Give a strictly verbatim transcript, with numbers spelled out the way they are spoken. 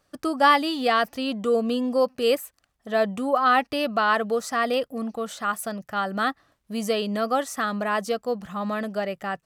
पुर्तगाली यात्री डोमिङ्गो पेस र डुआर्टे बारबोसाले उनको शासनकालमा विजयनगर साम्राज्यको भ्रमण गरेका थिए।